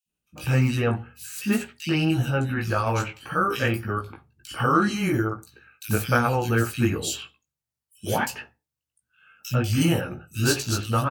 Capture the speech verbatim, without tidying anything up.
pay them fifteen hundred dollars per acre per year to fallow their fields. What? Again, this does not